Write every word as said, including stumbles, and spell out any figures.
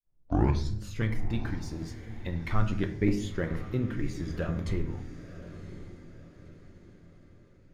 base strength decreases and conjugate base strength increases down the table.